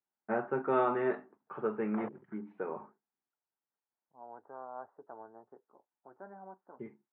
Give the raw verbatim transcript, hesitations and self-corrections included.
綾鷹ね、片手によく聞いてたわ。あ、お茶してたもんね、結構。お茶にハマってたもんね。け